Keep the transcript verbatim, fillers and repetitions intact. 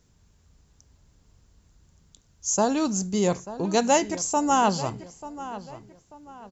салют сбер угадай персонажа